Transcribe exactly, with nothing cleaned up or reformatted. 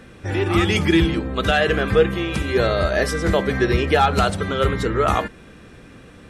They really grill you. मतलब I remember कि ऐसे ऐसे टॉपिक दे देंगे कि आप लाजपत नगर में चल रहे हो, आप